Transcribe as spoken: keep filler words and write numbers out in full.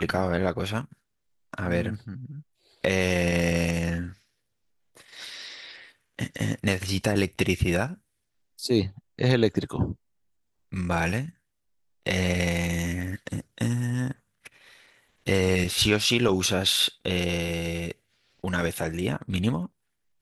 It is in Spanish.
Complicado, ¿eh? La cosa. A ver. Ujú. eh, eh, eh, ¿Necesita electricidad? Sí, es eléctrico. Vale. Eh, eh, eh, eh, sí o sí lo usas eh, una vez al día, mínimo.